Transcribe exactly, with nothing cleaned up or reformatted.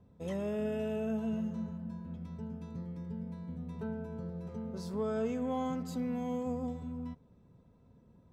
is where you want to move.